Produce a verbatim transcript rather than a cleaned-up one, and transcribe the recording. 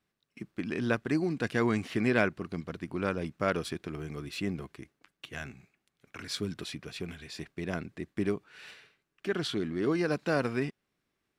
La pregunta que hago en general, porque en particular hay paros, esto lo vengo diciendo, que, que han resuelto situaciones desesperantes, pero ¿qué resuelve? Hoy a la tarde